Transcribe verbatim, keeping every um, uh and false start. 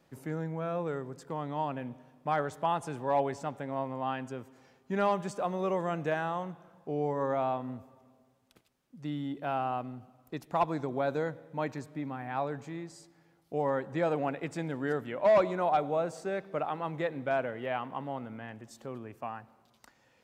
You feeling well, or what's going on? And my responses were always something along the lines of, you know, I'm just, I'm a little run down, or um, the, um, it's probably the weather, might just be my allergies, or the other one, it's in the rear view. Oh, you know, I was sick, but I'm, I'm getting better. Yeah, I'm, I'm on the mend. It's totally fine.